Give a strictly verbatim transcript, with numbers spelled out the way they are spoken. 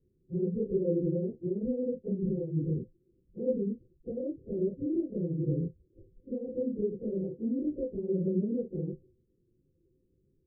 ಅನುಭೂತಿಗಳಿರುವ ಆಧಾರ ಸ್ತಂಭವಾಗಿದೆ. ಅದು ಪರಸ್ಪರ ಪೂರಕವಾಗಿದೆ. ಸ್ವಾತಂತ್ರ್ಯೋತ್ಸವದ ಅಮೃತ ಕಾಲದ ಮೂಲಕ